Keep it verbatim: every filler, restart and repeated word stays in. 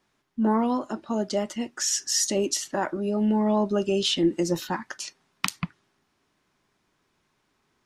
Moral apologetics states that real moral obligation is a fact.